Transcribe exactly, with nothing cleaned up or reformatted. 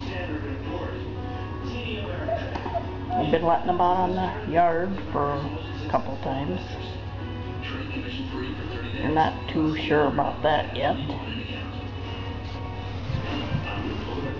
We've been letting them out on the yard for a couple times. They're not too sure about that yet.